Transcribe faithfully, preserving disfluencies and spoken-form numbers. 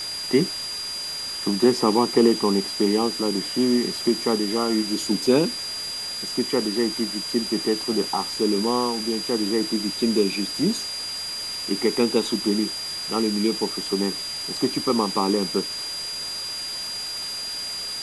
Je voudrais savoir quelle est ton expérience là-dessus. Est-ce que tu as déjà eu du soutien? Est-ce que tu as déjà été victime peut-être de harcèlement ou bien tu as déjà été victime d'injustice et quelqu'un t'a soutenu dans le milieu professionnel? Est-ce que tu peux m'en parler un peu?